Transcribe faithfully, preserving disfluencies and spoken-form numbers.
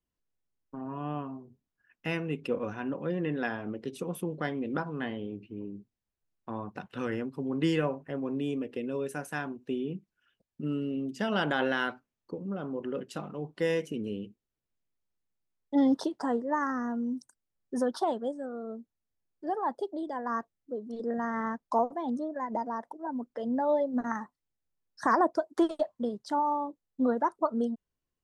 Ồ, em thì kiểu ở Hà Nội ấy, nên là mấy cái chỗ xung quanh miền Bắc này thì ờ, tạm thời em không muốn đi đâu. Em muốn đi mấy cái nơi xa xa một tí. Ừm, chắc là Đà Lạt cũng là một lựa chọn ok chị nhỉ. Ừ, chị thấy là giới trẻ bây giờ rất là thích đi Đà Lạt bởi vì là có vẻ như là Đà Lạt cũng là một cái nơi mà khá là thuận tiện để cho người Bắc bọn mình